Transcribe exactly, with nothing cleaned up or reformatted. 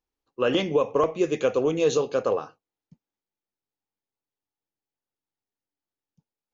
La llengua pròpia de Catalunya és el català.